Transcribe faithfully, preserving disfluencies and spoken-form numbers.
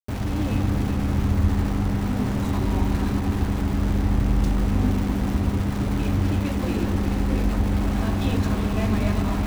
พี่พี่คุยคุยกับพี่อีกครั้งได้ไหมอะคะ